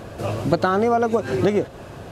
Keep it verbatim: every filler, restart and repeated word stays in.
बताने वाला को देखिए,